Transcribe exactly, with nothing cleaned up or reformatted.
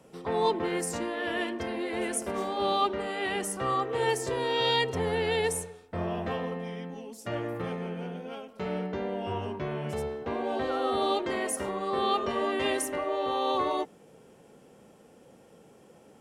Omnes gentes, omnes, omnes gentes, audibus eferte, omnes, omnes, omnes,